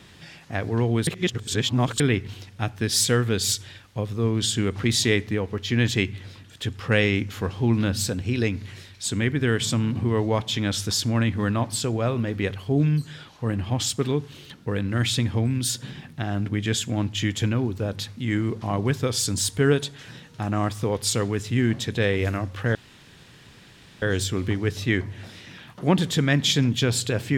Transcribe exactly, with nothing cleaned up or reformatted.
Uh, we're always in a position, actually, at this service of those who appreciate the opportunity to pray for wholeness and healing. So maybe there are some who are watching us this morning who are not so well, maybe at home or in hospital or in nursing homes, and we just want you to know that you are with us in spirit, and our thoughts are with you today, and our prayers will be with you. I wanted to mention just a few